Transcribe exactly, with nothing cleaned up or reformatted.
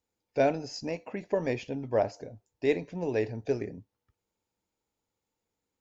Found in the Snake Creek Formation of Nebraska, dating from the late Hemphillian.